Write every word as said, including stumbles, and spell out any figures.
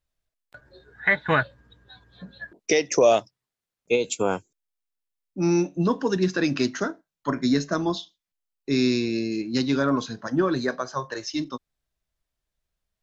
Quechua. Quechua. Quechua. Mm, no podría estar en quechua, porque ya estamos, eh, ya llegaron los españoles, ya ha pasado trescientos